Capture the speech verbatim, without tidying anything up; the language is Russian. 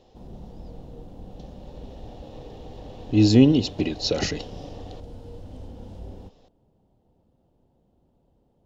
Извинись перед Сашей.